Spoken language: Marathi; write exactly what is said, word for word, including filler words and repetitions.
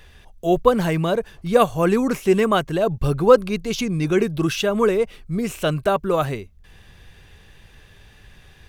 "ओपनहाइमर" या हॉलिवूड सिनेमातल्या भगवद्गीतेशी निगडीत दृश्यामुळे मी संतापलो आहे.